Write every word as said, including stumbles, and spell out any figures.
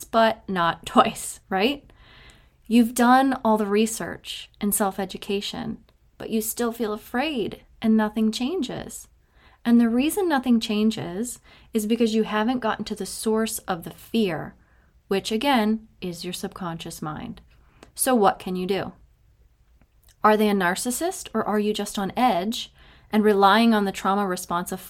but not twice, right? You've done all the research and self-education, but you still feel afraid and nothing changes. And the reason nothing changes is because you haven't gotten to the source of the fear, which again is your subconscious mind. So what can you do? Are they a narcissist, or are you just on edge and relying on the trauma response of